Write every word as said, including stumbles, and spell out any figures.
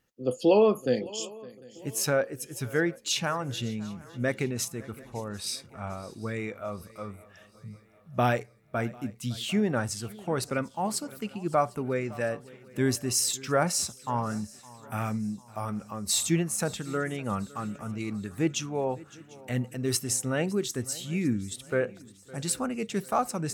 The flow of things. It's a it's it's a very challenging, mechanistic, of course, uh, way of of by by it dehumanizes, of course. But I'm also thinking about the way that there's this stress on um, on on student-centered learning, on on on the individual, and and there's this language that's used. But I just want to get your thoughts on this.